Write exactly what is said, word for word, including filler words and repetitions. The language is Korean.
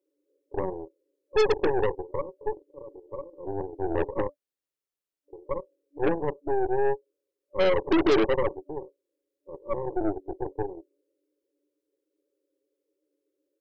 그런 소속성이라든가 소속사라든가 아니면 뭐가 이런 것들을 분배를 해가지고 사람들이 이렇게 좀